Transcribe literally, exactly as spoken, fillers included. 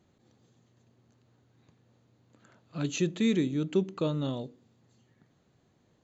а четыре ютуб канал